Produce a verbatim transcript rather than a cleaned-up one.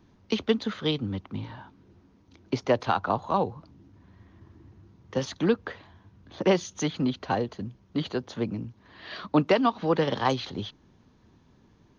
Ich bin zufrieden mit mir. Ist der Tag auch rau? Das Glück lässt sich nicht halten, nicht erzwingen. Und dennoch wurde reichlich